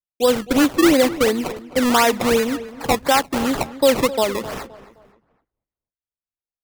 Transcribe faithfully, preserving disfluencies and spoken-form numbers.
was briefly referenced in Marjane Kakaki's Persepolis.